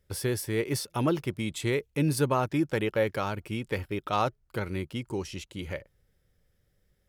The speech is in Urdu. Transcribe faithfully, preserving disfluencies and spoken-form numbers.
سے سے اس عمل کے پیچھے انضباطی طریقہ کار کی تحقیقات کرنے کی کوشش کی ہے۔